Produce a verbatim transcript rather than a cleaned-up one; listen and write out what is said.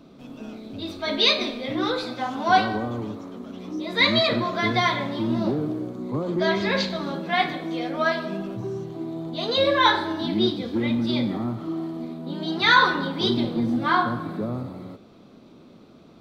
И с победой вернулся домой. Я за мир благодарен ему. Скажу, что мой прадед герой. Я ни разу не видел прадеда, и меня он не видел, не знал.